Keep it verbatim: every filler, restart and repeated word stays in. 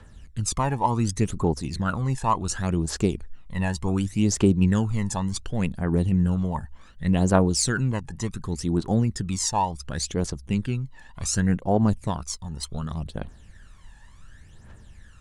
In spite of all these difficulties, my only thought was how to escape, and as Boethius gave me no hint on this point, I read him no more, and as I was certain that the difficulty was only to be solved by stress of thinking, I centered all my thoughts on this one object.